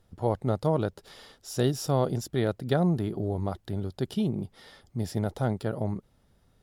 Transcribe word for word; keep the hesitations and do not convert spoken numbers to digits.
På artonhundratalet sägs ha inspirerat Gandhi och Martin Luther King med sina tankar om